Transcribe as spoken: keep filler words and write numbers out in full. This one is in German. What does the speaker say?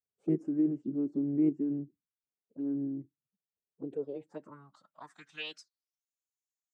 viel zu wenig über so Medien ähm, unterrichtet und aufgeklärt.